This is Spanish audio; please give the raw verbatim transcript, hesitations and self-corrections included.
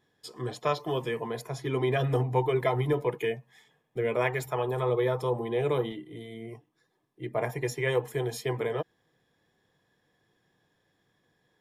Me estás, como te digo, me estás iluminando un poco el camino porque de verdad que esta mañana lo veía todo muy negro y, y, y parece que sí que hay opciones siempre, ¿no?